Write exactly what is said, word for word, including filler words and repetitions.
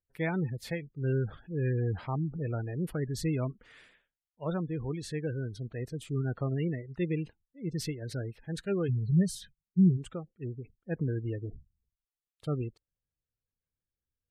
gerne have talt med øh, ham eller en anden fra E D C om, også om det hul i sikkerheden, som datatyven er kommet ind af. Det vil E D C altså ikke. Han skriver i en sms, vi ønsker ikke at medvirke. Så vidt.